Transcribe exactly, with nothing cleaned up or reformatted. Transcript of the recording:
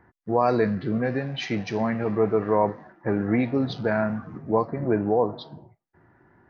While in Dunedin she joined her brother Rob Hellriegel's band Working with Waltz.